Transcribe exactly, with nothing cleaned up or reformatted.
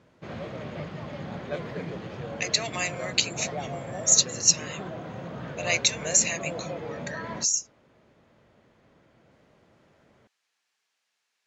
I don't mind working from home most of the time, but I do miss having coworkers.